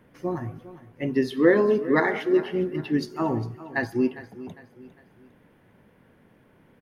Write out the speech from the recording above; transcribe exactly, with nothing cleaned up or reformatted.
decline, and Disraeli gradually came into his own as leader.